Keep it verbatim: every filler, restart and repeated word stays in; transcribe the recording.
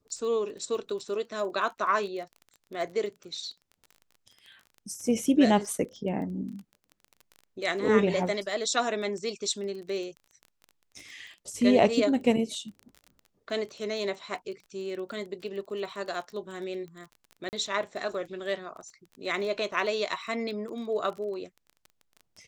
صور صورته وصورتها وقعدت اعيط، ما قدرتش. بس سيبي بقى نفسك يعني. يعني قولي هعمل يا ايه تاني؟ حبيبتي. بقالي شهر ما نزلتش من البيت. بس هي كانت اكيد هي ما كانتش. كانت حنينة في حقي كتير، وكانت بتجيب لي كل حاجة اطلبها منها، مانيش عارفة اقعد من غيرها اصلا. يعني هي كانت عليا احن من امي وابويا.